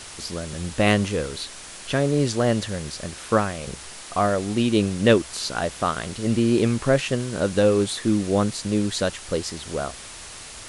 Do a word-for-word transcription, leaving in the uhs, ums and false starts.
and banjos, Chinese lanterns, and frying are leading notes, I find, in the impression of those who once knew such places well.